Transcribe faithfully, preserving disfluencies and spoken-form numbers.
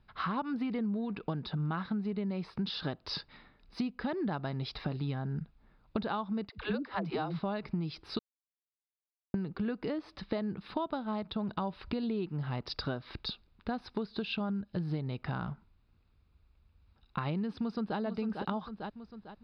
Haben Sie den Mut und machen Sie den nächsten Schritt. Sie können dabei nicht verlieren. Und auch mit Glück hat Ihr Erfolg nichts zu tun. Glück ist, wenn Vorbereitung auf Gelegenheit trifft. Das wusste schon Seneca. Eines muss uns allerdings auch